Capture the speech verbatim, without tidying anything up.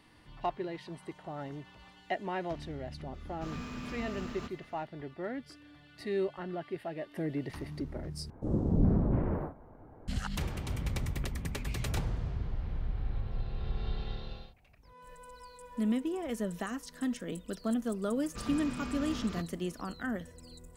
populations decline at my Voltaire restaurant from three hundred fifty to five hundred birds to I'm lucky if I get thirty to fifty birds. Namibia is a vast country with one of the lowest human population densities on Earth.